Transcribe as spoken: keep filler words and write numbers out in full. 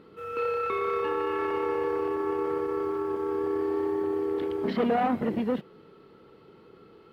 Se lo ha ofrecido